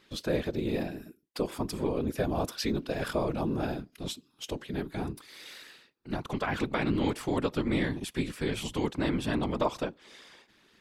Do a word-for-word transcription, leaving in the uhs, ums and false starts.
Dus tegen die je toch van tevoren niet helemaal had gezien op de echo, dan, uh, dan stop je, neem ik aan. Nou, het komt eigenlijk bijna nooit voor dat er meer spiegelverwissels door te nemen zijn dan we dachten.